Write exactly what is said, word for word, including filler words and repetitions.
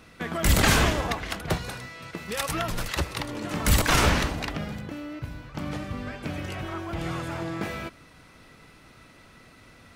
Mi habla.